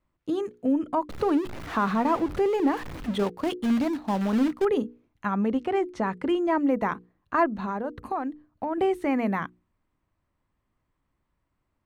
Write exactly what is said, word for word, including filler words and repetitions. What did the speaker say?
ᱤᱧ ᱩᱱ ᱚᱠᱛᱚᱧ ᱦᱟᱦᱟᱲᱟ ᱩᱛᱟᱹᱨ ᱞᱮᱱᱟ ᱡᱚᱠᱷᱮᱡ ᱤᱧᱨᱮᱱ ᱦᱚᱢᱚᱱᱤᱧ ᱠᱩᱲᱤ ᱟᱢᱮᱨᱤᱠᱟ ᱨᱮ ᱪᱟᱹᱠᱨᱤᱭ ᱧᱟᱢ ᱞᱮᱫᱟ ᱟᱨ ᱵᱷᱟᱨᱚᱛ ᱠᱷᱚᱱ ᱚᱸᱰᱮᱭ ᱥᱮᱱ ᱮᱱᱟ ᱾